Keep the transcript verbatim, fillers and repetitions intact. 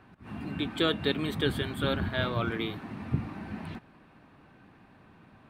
Discharge thermistor sensor have already